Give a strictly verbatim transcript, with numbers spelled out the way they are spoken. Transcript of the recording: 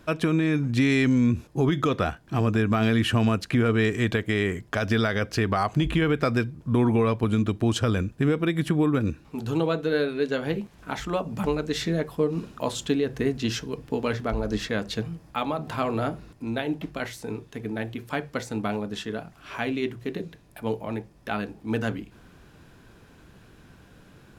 নির্বাচনের যে অভিজ্ঞতা আমাদের বাঙালি সমাজ কিভাবে এটাকে কাজে লাগাচ্ছে বা আপনি কিভাবে তাদের দোরগোড়া পর্যন্ত পৌঁছালেন এই ব্যাপারে কিছু বলবেন? ধন্যবাদ রেজা ভাই। আসলে বাংলাদেশের এখন অস্ট্রেলিয়াতে যে সকল প্রবাসী বাংলাদেশি আছেন, আমার ধারণা নাইনটি পার্সেন্ট থেকে নাইনটি ফাইভ পার্সেন্ট বাংলাদেশিরা হাইলি এডুকেটেড এবং অনেক ট্যালেন্ট, মেধাবী।